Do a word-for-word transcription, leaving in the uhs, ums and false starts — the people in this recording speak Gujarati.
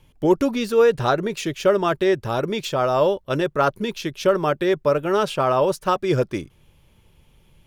પોર્ટુગીઝોએ ધાર્મિક શિક્ષણ માટે ધાર્મિક શાળાઓ અને પ્રાથમિક શિક્ષણ માટે પરગણાં શાળાઓ સ્થાપી હતી.